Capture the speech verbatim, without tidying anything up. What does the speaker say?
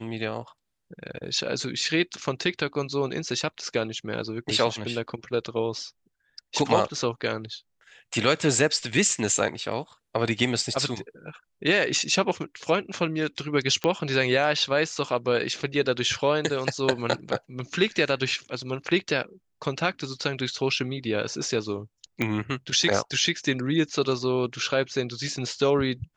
Media auch. Äh, Ich, also ich rede von TikTok und so und Insta, ich hab das gar nicht mehr. Also Ich wirklich, auch ich bin da nicht. komplett raus. Ich Guck brauche mal, das auch gar nicht. die Leute selbst wissen es eigentlich auch, aber die geben es nicht Aber d- zu. ja, ich, ich habe auch mit Freunden von mir drüber gesprochen, die sagen, ja, ich weiß doch, aber ich verliere dadurch Freunde und so. Man, man pflegt ja dadurch, also man pflegt ja Kontakte sozusagen durch Social Media. Es ist ja so. Mhm. Du Ja. schickst, du schickst den Reels oder so, du schreibst den, du siehst eine Story,